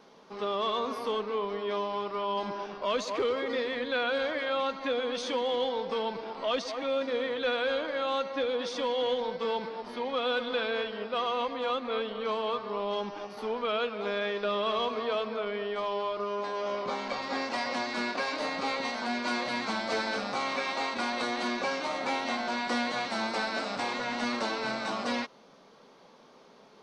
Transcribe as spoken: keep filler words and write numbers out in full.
Soruyorum, aşkın ile ateş oldum, aşkın ile ateş oldum. Su ver Leyla'm yanıyorum, su ver Leyla'm yanıyorum.